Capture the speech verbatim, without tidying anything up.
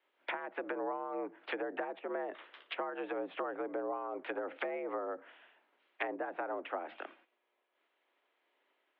Pats have been wrong to their detriment. Chargers have historically been wrong to their favor. And that's, I don't trust them.